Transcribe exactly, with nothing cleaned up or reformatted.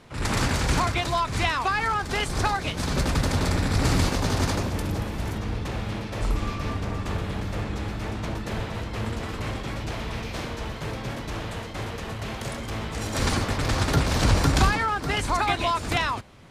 Target locked down! Fire on this target! Fire on this target! Target locked down!